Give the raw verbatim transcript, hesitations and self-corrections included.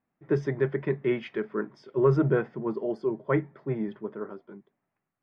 Despite the significant age difference, Elizabeth was also quite pleased with her husband.